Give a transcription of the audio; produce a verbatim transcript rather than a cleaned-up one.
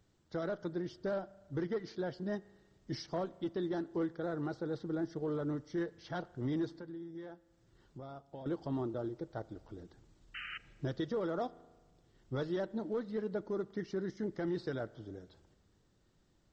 chora qidirishda birga ishlashni ishg'ol etilgan o'lkalar masalasi bilan shug'ullanuvchi Sharq ministrligiga va oliy qo'mondonlikka taklif qiladi. Natija o'laroq vaziyatni o'z yerida ko'rib tekshirish uchun komissiyalar tuziladi.